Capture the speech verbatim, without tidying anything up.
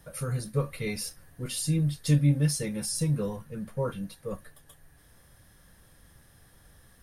for his bookcase, which seemed to be missing a single important book.